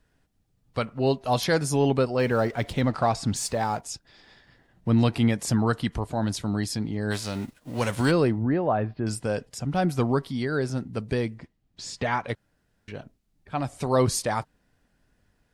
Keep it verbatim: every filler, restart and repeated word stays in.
but we'll I'll share this a little bit later. I, I came across some stats when looking at some rookie performance from recent years, and what I've really realized is that sometimes the rookie year isn't the big stat explosion. Kind of throw stats